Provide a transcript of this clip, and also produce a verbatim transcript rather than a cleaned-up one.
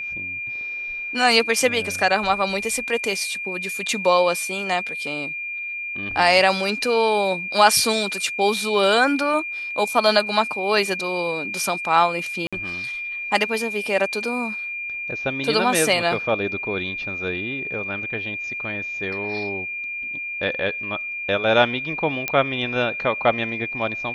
Sim. Não, e eu percebi que os É. caras arrumavam muito esse pretexto, tipo, de futebol, assim, né? Porque aí Uhum. era muito um assunto, tipo, ou zoando ou falando alguma coisa do, do São Paulo, enfim. Uhum. Aí depois eu vi que era tudo, Essa tudo menina uma mesmo que eu cena. falei do Corinthians aí, eu lembro que a gente se conheceu. é- é- no- ela era amiga em comum com a menina, com a minha amiga que mora em São